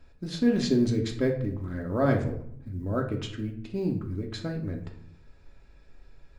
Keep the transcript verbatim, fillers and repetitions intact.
The citizens expected my arrival, and Market Street teemed with excitement.